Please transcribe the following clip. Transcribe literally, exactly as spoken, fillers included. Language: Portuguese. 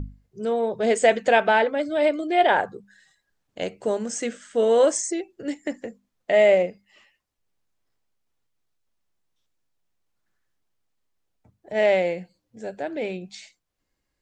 não recebe trabalho, mas não é remunerado. É como se fosse. É, é, exatamente.